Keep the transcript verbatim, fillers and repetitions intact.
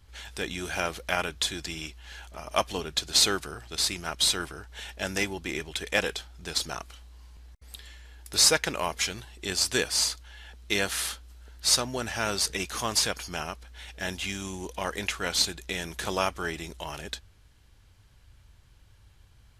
that you have added to the uh, uploaded to the server, the C map server, and they will be able to edit this map. The second option is this. If someone has a concept map and you are interested in collaborating on it,